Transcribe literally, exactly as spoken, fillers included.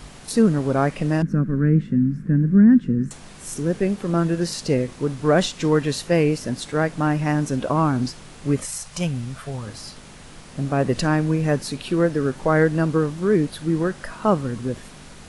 Sooner would I commence operations than the branches, slipping from under the stick, would brush George's face and strike my hands and arms with stinging force. And by the time we had secured the required number of roots, we were covered with